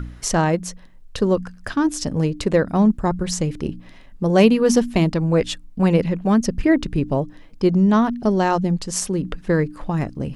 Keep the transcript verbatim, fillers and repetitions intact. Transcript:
sides to look constantly to their own proper safety. Milady was a phantom which, when it had once appeared to people, did not allow them to sleep very quietly.